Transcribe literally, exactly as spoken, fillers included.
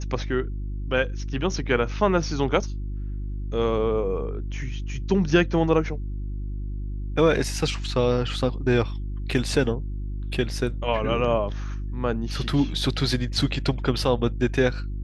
C'est parce que bah, ce qui est bien, c'est qu'à la fin de la saison quatre, euh, tu, tu tombes directement dans l'action. Ah ouais, et c'est ça, je trouve ça, je trouve ça. D'ailleurs, quelle scène, hein. Quelle scène. Oh là là, pff, Surtout, magnifique. surtout Zenitsu qui tombe comme ça en mode déter.